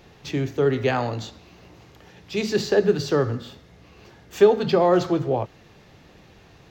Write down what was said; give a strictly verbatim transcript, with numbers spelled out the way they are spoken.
to thirty gallons. Jesus said to the servants, "Fill the jars with water."